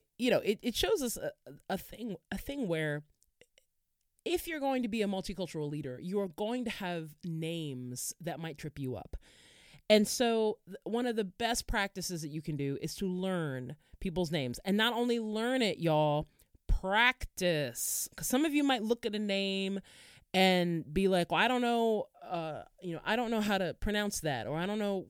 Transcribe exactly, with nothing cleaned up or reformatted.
you know, it, it shows us a, a thing, a thing where if you're going to be a multicultural leader, you are going to have names that might trip you up. And so one of the best practices that you can do is to learn people's names, and not only learn it, y'all, practice. Because some of you might look at a name and be like, well, I don't know, uh, you know, I don't know how to pronounce that, or I don't know